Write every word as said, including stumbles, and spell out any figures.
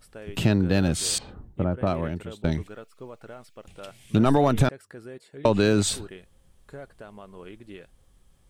Ken Dennis that I thought were interesting. The number one test is